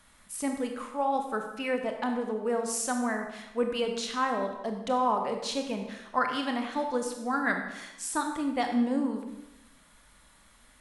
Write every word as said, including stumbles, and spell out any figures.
simply crawl for fear that under the wheels somewhere would be a child, a dog, a chicken, or even a helpless worm, something that moved.